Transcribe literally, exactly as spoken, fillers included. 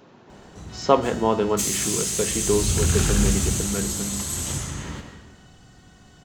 Some had more than one issue, especially those who had taken many different medicines.